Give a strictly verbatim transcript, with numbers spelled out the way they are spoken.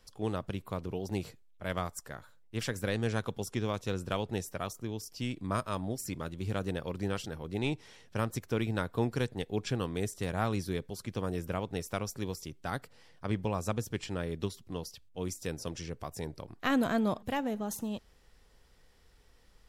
napríklad v rôznych prevádzkach. Je však zrejme, že ako poskytovateľ zdravotnej starostlivosti má a musí mať vyhradené ordinačné hodiny, v rámci ktorých na konkrétne určenom mieste realizuje poskytovanie zdravotnej starostlivosti tak, aby bola zabezpečená jej dostupnosť poistencom, čiže pacientom. Áno, áno, práve vlastne